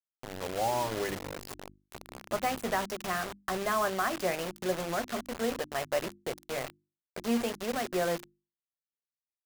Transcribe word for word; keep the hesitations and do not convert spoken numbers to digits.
It's a long waiting list. Well, thanks to Doctor Cam, I'm now on my journey to living more comfortably with my buddy Chris here. If you think you might be able to